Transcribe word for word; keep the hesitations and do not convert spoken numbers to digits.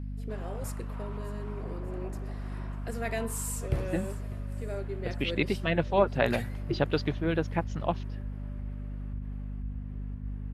Nicht mehr rausgekommen und also war ganz, äh, die war irgendwie merkwürdig. Das bestätigt meine Vorurteile. Ich habe das Gefühl, dass Katzen oft